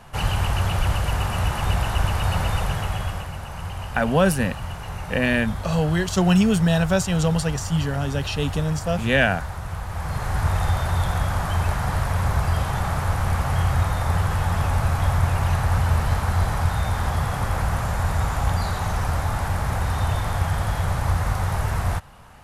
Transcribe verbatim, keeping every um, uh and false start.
I wasn't. And oh, weird. So when he was manifesting, it was almost like a seizure, huh? He's like shaking and stuff. Yeah.